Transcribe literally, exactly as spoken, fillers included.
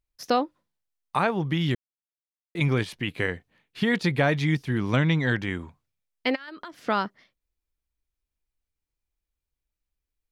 sto? I will be your English speaker, here to guide you through learning Urdu. And I'm Afra.